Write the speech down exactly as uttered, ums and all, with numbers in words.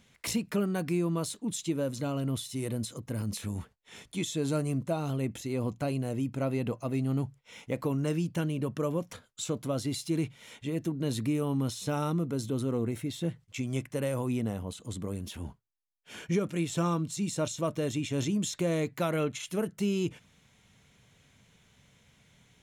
Křikl na Guillauma z úctivé vzdálenosti jeden z otránců. Ti se za ním táhli při jeho tajné výpravě do Avignonu. Jako nevítaný doprovod sotva zjistili, že je tu dnes Guillaume sám bez dozoru Rifise či některého jiného z ozbrojenců. Že prý sám císař svaté říše římské Karel čtvrtý